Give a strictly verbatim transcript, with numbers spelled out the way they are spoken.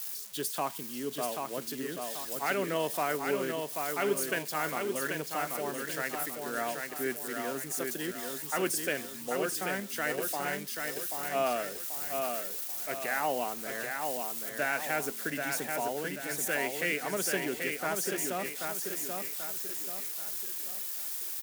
just talking to you about talking what to do. What I don't know if I would. I, don't know if I, would I would spend time on learning the platform and trying to figure out good videos and stuff to do. I would spend more time trying to find trying to find a gal on there that has a pretty decent following and say, hey, I'm going to send you a gift basket of stuff.